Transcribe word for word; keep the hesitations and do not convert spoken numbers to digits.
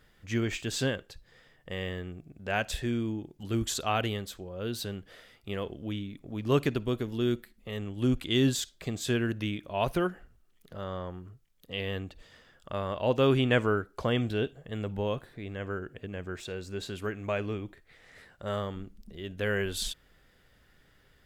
Jewish descent. And that's who Luke's audience was. And, you know, we, we look at the book of Luke, and Luke is considered the author. Um, and uh, although he never claims it in the book, he never it never says this is written by Luke. Um, it, there is